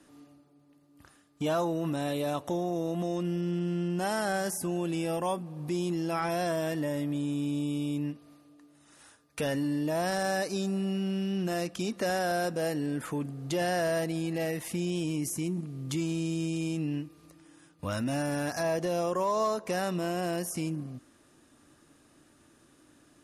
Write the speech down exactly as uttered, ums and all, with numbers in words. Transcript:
يوم يقوم الناس لرب العالمين كلا إن كتاب الفجار لفي سجين وما أدراك ما سجين